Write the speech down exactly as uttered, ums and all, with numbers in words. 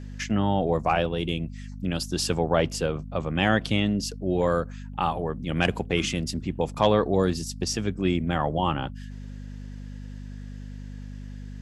or violating, you know, the civil rights of, of Americans or, uh, or, you know, medical patients and people of color, or is it specifically marijuana?